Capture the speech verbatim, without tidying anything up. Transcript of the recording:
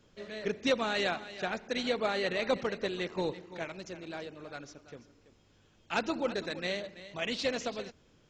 കൃത്യമായ ശാസ്ത്രീയമായ രേഖപ്പെടുത്തലിലേക്കോ കടന്നു ചെന്നില്ല എന്നുള്ളതാണ് സത്യം. അതുകൊണ്ട് തന്നെ മനുഷ്യനെ സംബന്ധിച്ച്